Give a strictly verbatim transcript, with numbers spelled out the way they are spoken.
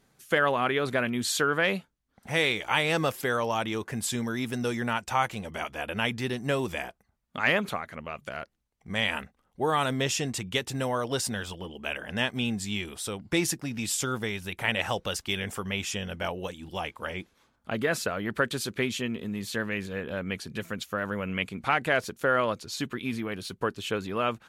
Feral Audio's got a new survey. Hey, I am a Feral Audio consumer, even though you're not talking about that, and I didn't know that. I am talking about that. Man, we're on a mission to get to know our listeners a little better, and that means you. So basically, these surveys, they kind of help us get information about what you like, right? I guess so. Your participation in these surveys it, uh, makes a difference for everyone making podcasts at Feral. It's a super easy way to support the shows you love.